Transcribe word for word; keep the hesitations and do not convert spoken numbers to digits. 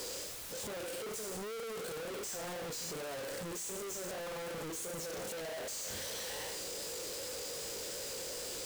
Like, it's a really great time to be like, these things are going on, these things are fixed.